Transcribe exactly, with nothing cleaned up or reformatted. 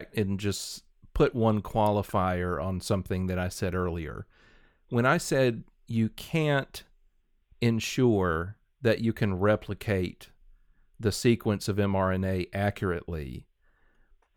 and just put one qualifier on something that I said earlier. When I said you can't ensure that you can replicate the sequence of mRNA accurately,